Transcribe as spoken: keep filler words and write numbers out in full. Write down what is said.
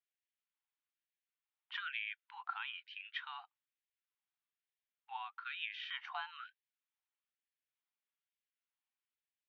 这里不可以停车。我可以试穿吗？